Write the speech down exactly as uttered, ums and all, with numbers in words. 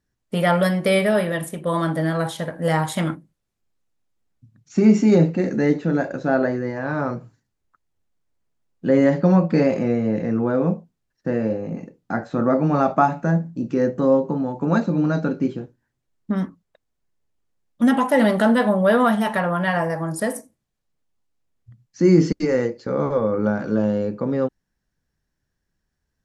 tirarlo entero y ver si puedo mantener la, yer- la yema. Sí, sí, es que de hecho, la, o sea, la idea, la idea es como que eh, el huevo se absorba como la pasta y quede todo como, como eso, como una tortilla. Mm. Una pasta que me encanta con huevo es la carbonara, ¿la conoces? Sí, sí, de hecho, la, la he comido.